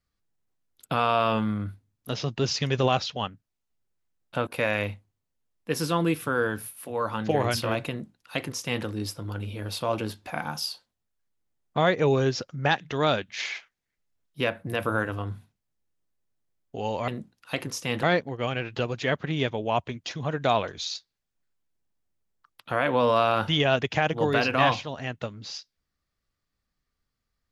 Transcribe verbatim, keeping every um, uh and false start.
Um, This is this is gonna be the last one. okay. This is only for four hundred, so I four hundred. can I can stand to lose the money here, so I'll just pass. All right, it was Matt Drudge. Yep, never heard of him. Well, all And I can stand. right, we're going into Double Jeopardy. You have a whopping two hundred dollars. All right, well, uh, The uh, the we'll category bet is it all. national anthems.